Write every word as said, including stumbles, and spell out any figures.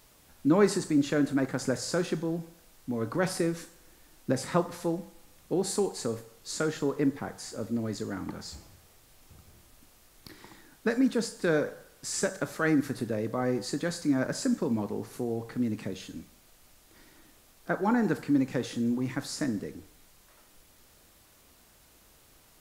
Noise has been shown to make us less sociable, more aggressive, less helpful, all sorts of social impacts of noise around us. Let me just uh, set a frame for today by suggesting a, a simple model for communication. At one end of communication, we have sending.